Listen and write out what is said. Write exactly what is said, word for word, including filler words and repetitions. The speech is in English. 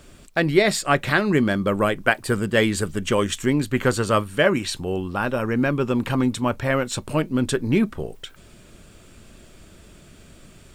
And yes, I can remember right back to the days of the Joy Strings, because as a very small lad I remember them coming to my parents' appointment at Newport.